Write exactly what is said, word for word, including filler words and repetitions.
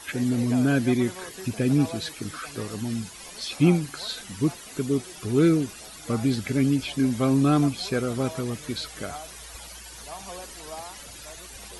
над титаническим штормом. Сфинкс будто бы плыл по безграничным волнам сероватого песка.